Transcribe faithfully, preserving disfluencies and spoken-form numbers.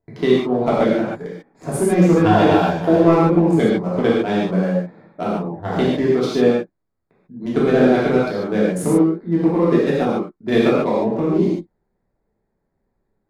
傾向を測りたくて、さすがにそれってフォーマルコンセントが取れてないので、あの、はい、研究として認められなくなっちゃうので、そういうところで得たデータとかをもとに、